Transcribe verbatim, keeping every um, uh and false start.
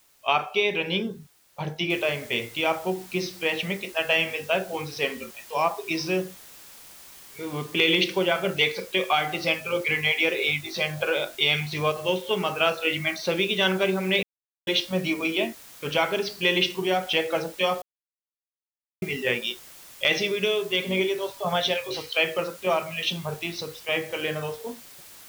आपके रनिंग भर्ती के टाइम पे कि आपको किस बैच में कितना टाइम मिलता है कौन से सेंटर में, तो आप इस प्लेलिस्ट को जाकर देख सकते हो। RT centre, grenadier, eighty centre, AMC हुआ। तो दोस्तों मद्रास रेजिमेंट सभी की जानकारी हमने लिस्ट में दी हुई है, तो जाकर इस प्लेलिस्ट को भी आप चेक कर सकते हो, आप मिल जाएगी। ऐसी वीडियो देखने के लिए दोस्तों हमारे चैनल को सब्सक्राइब कर सकते हो। आर्मी नेशन भर्ती सब्सक्राइब कर लेना दोस्तों।